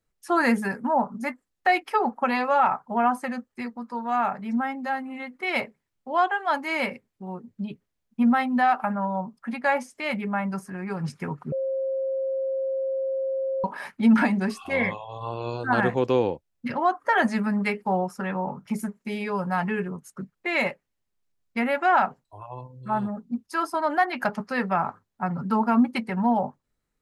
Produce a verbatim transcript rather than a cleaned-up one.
そうです。もう絶対今日これは終わらせるっていうことは、リマインダーに入れて、終わるまで、こう、リ、リマインダー、あの、繰り返してリマインドするようにしておく。リマインドして、はあ、なるはい。ほど。で、終わったら自分でこう、それを消すっていうようなルールを作って、やれば、ああ、あの、一応その何か、例えば、あの、動画を見てても、